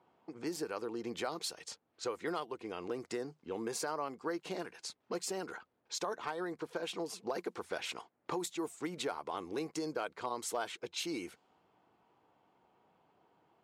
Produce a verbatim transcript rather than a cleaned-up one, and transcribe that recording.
visit other leading job sites. So if you're not looking on LinkedIn, you'll miss out on great candidates like Sandra. Start hiring professionals like a professional. Post your free job on linkedin dot com slash achieve